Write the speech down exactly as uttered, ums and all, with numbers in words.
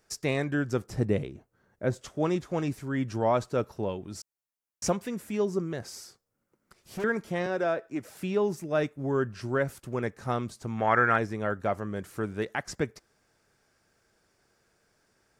standards of today, as twenty twenty-three draws to a close, something feels amiss. Here in Canada, it feels like we're adrift when it comes to modernizing our government for the expectation